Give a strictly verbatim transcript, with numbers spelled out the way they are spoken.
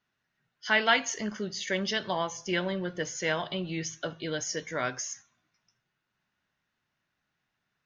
Highlights include stringent laws dealing with the sale and use of illicit drugs.